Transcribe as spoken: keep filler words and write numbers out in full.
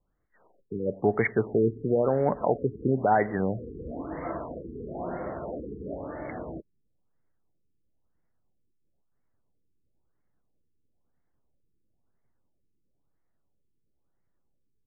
É, poucas pessoas tiveram a oportunidade, né?